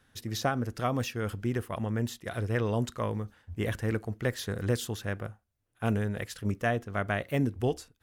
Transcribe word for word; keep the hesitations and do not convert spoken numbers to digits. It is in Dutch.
Dus die we samen met de traumachirurgen bieden voor allemaal mensen die uit het hele land komen, die echt hele complexe letsels hebben aan hun extremiteiten, waarbij en het bot